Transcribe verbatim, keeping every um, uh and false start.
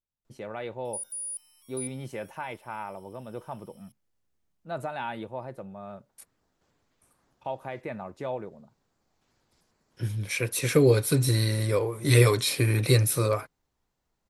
写出来以后，由于你写的太差了，我根本就看不懂。那咱俩以后还怎么抛开电脑交流呢？嗯，是，其实我自己有也有去练字吧，